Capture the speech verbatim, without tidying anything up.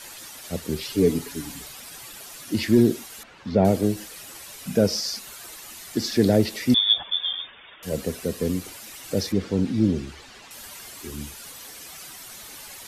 hat mich hergetrieben. Ich will sagen, dass es vielleicht viel, Herr Doktor Bendt, dass wir von Ihnen, dem